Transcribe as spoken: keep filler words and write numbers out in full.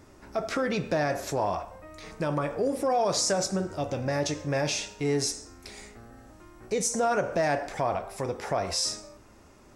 A pretty bad flaw. Now my overall assessment of the Magic Mesh is it's not a bad product for the price.